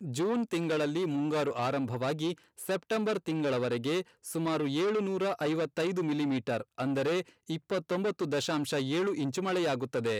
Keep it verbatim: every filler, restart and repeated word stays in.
June ತಿಂಗಳಲ್ಲಿ ಮುಂಗಾರು ಆರಂಭವಾಗಿ ಸೆಪ್ಟೆಂಬರ್ ತಿಂಗಳವರೆಗೆ ಸುಮಾರು ಏಳುನೂರ ಐವತ್ತೈದು ಮಿಲಿಮೀಟರ್ ಅಂದರೆ ಇಪ್ಪತ್ತೊಂಬತ್ತು ದಶಾಂಶ ಏಳು ಇಂಚು ಮಳೆಯಾಗುತ್ತದೆ.